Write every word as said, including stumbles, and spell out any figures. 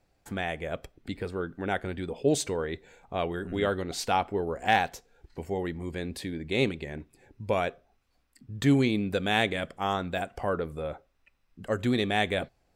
mag ep because we're we're not going to do the whole story. Uh, we're mm-hmm. we are going to stop where we're at before we move into the game again. But doing the mag ep on that part of the, or doing a mag ep